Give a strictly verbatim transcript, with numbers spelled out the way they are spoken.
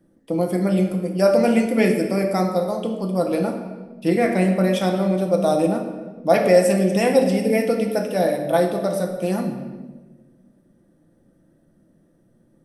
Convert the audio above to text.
तो मैं फिर मैं लिंक भे- या तो मैं लिंक भेज देता हूँ, एक काम करता हूँ तुम खुद भर लेना। ठीक है, कहीं परेशान हो मुझे बता देना। भाई पैसे मिलते हैं, अगर जीत गए तो दिक्कत क्या है, ट्राई तो कर सकते हैं हम।